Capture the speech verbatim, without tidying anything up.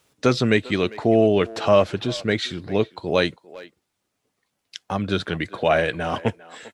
doesn't make you look cool or tough. It just makes you look like I'm just gonna be quiet now.